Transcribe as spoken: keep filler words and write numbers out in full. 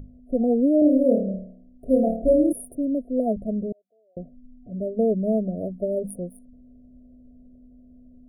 from a real room came a thin stream of light under a door, and a low murmur of voices.